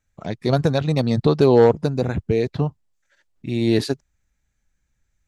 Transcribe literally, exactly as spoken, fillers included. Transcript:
Hay que mantener lineamientos de orden, de respeto y ese